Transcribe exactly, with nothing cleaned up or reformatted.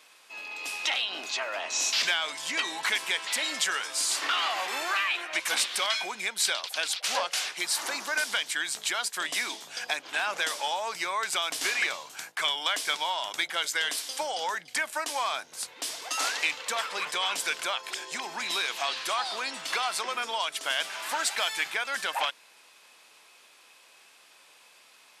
Dangerous. Now you could get dangerous. All right. Because Darkwing himself has plucked his favorite adventures just for you. And now they're all yours on video. Collect them all because there's four different ones. In Darkly Dawns the Duck, you'll relive how Darkwing, Gosalyn, and Launchpad first got together to fight